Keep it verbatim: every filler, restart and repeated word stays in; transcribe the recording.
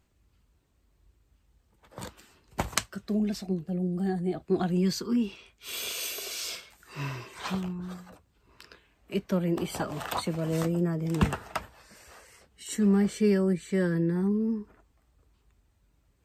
Katulas akong talunggan. Ani akong arios. Uy. Hmm. Ito rin isa. Oh. Si ballerina din. Oh. Sumasayaw siya ng